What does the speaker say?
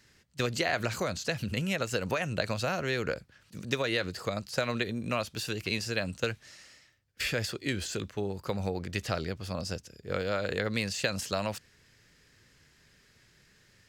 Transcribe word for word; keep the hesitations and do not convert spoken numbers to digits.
det var jävla skön stämning hela tiden på enda konsert vi gjorde. Det var jävligt skönt. Sen om det är några specifika incidenter, jag är så usel på att komma ihåg detaljer på sådana sätt. Jag, jag, jag minns känslan av